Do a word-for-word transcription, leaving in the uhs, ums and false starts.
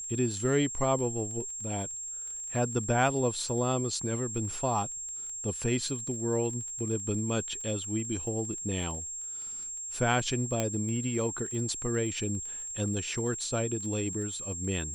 it is very probable that, had the Battle of Salamis never been fought, the face of the world would have been much as we behold it now, fashioned by the mediocre inspiration and the short-sighted labors of men.